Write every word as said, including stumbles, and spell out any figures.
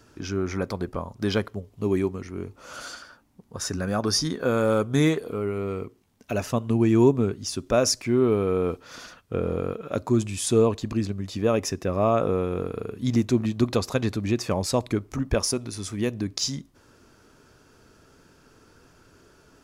Je, je l'attendais pas. Hein. Déjà que bon, No Way Home, je... c'est de la merde aussi. Euh, mais euh, à la fin de No Way Home, il se passe que, euh, euh, à cause du sort qui brise le multivers, et cetera, euh, il est obligé, Doctor Strange est obligé de faire en sorte que plus personne ne se souvienne de qui